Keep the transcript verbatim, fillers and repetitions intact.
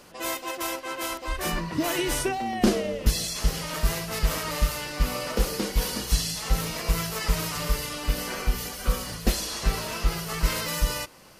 What do you say?